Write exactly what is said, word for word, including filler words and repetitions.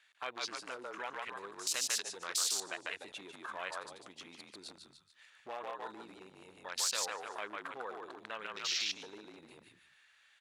I was as though drunken and insensible when I saw that effigy of Christ on Bridget's bosom. While not believing in him myself, I recoiled, knowing that she believed in him.